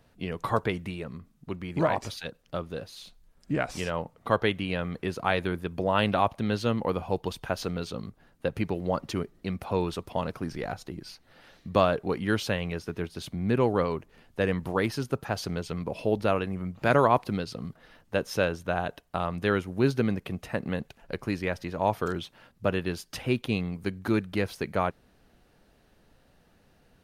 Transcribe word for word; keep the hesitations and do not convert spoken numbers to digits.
you know, carpe diem would be the right. opposite of this. Yes. You know, carpe diem is either the blind optimism or the hopeless pessimism that people want to impose upon Ecclesiastes. But what you're saying is that there's this middle road that embraces the pessimism but holds out an even better optimism that says that um, there is wisdom in the contentment Ecclesiastes offers, but it is taking the good gifts that God